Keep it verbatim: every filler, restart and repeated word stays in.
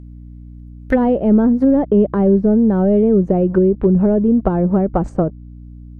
প্ৰায় এমাহজোৰা এই আয়োজন নাৱেৰে উজাই গৈ পোন্ধৰ দিন পাৰ হোৱাৰ পাছত